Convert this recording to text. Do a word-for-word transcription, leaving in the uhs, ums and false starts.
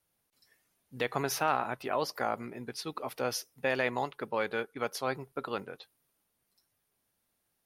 Der Kommissar hat die Ausgaben in Bezug auf das Berlaymont-Gebäude überzeugend begründet.